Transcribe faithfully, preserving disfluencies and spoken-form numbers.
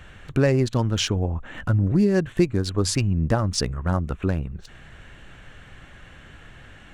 blazed on the shore, and weird figures were seen dancing around the flames.